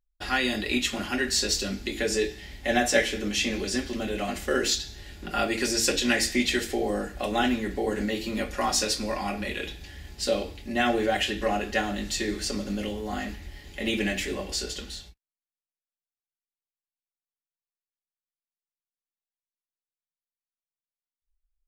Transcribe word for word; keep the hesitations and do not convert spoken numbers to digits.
high-end H one hundred system, because it, and that's actually the machine it was implemented on first, uh, because it's such a nice feature for aligning your board and making a process more automated. So now we've actually brought it down into some of the middle of the line and even entry-level systems.